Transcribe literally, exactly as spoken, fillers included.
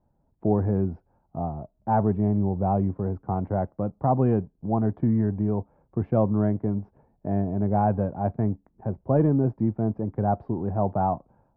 for his uh, average annual value for his contract, but probably a one or two year deal for Sheldon Rankins, and, and a guy that I think has played in this defense and could absolutely help out